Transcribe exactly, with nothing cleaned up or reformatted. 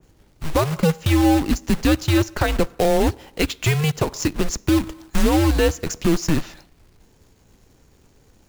Bunker fuel is the dirtiest kind of oil, extremely toxic when spilled, no less explosive.